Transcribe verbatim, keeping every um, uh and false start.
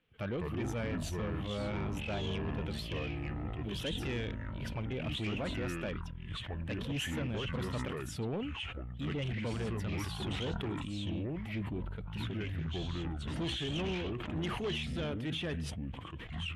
Вертолет врезается в здание, вот это все. В результате их смогли отвоевать и оставить. Такие сцены — это просто аттракцион, или они добавляют ценности к сюжету и двигают как-то сюжет? Слушай, ну, не хочется отвечать